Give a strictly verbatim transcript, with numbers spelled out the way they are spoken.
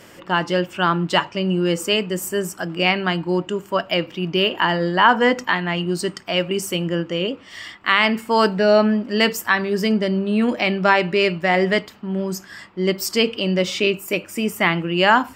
Kajal from Jacqueline U S A. This is again my go-to for every day. I love it and I use it every single day. And for the lips, I'm using the new N Y Bae Velvet Mousse lipstick in the shade Sexy Sangria.